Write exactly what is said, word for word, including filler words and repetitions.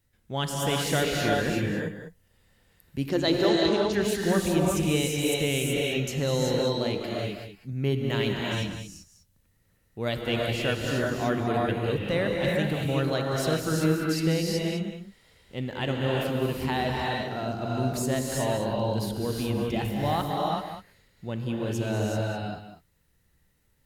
wants to say sharpshooter. Because I don't picture Scorpion staying until like, like mid nineties, where I think the sharpshooter already would have been out there. I think of more like the Surfer move staying, and I don't know if he would have had uh, a move set called the Scorpion Deathlock when he was uh,